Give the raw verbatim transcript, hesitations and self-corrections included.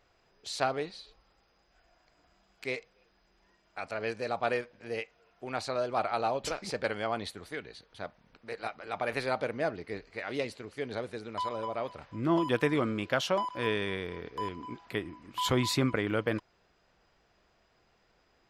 sabes que a través de la pared de una sala del bar a la otra se permeaban instrucciones. O sea, la, la pared era permeable, que, que había instrucciones a veces de una sala del bar a otra. No, ya te digo, en mi caso, eh, eh, que soy siempre, y lo he pensado,